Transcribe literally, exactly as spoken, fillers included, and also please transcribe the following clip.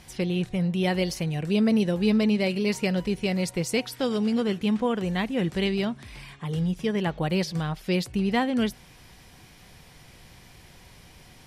Feliz en Día del Señor. Bienvenido, bienvenida a Iglesia Noticia en este sexto domingo del tiempo ordinario, el previo al inicio de la Cuaresma, festividad de nuestro